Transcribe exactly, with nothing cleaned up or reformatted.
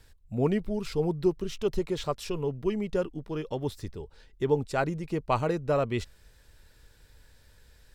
মণিপুর সমুদ্রপৃষ্ঠ থেকে সাতশো নব্বই মিটার উপরে অবস্থিত এবং চারিদিকে পাহাড়ের দ্বারা বেষ্টিত।